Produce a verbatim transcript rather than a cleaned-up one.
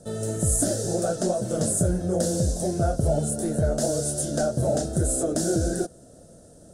C'est pour la gloire d'un seul nom qu'on avance, des impostes, il avant que sonne le